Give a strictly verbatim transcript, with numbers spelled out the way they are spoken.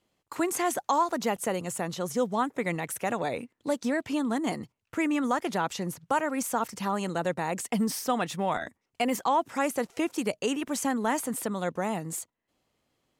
Quince has all the jet-setting essentials you'll want for your next getaway, like European linen, premium luggage options, buttery soft Italian leather bags, and so much more. And is all priced at fifty to eighty percent less than similar brands.